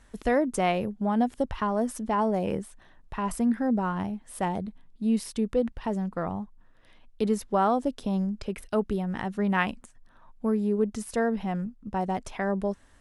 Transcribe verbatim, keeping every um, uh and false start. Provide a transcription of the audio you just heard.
The third day, one of the palace valets, passing her by, said, "You stupid peasant girl, it is well the king takes opium every night, or you would disturb him by that terrible